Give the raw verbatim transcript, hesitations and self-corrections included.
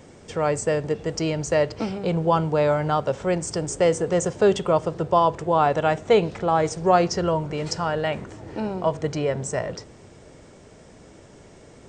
The, the D M Z mm-hmm. in one way or another. For instance, there's a, there's a photograph of the barbed wire that I think lies right along the entire length mm. of the D M Z.